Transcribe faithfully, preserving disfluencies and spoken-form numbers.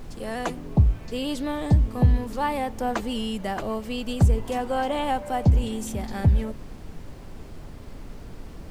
Yeah. Diz-me como vai a tua vida. Ouvi dizer que agora é a Patrícia, a mil.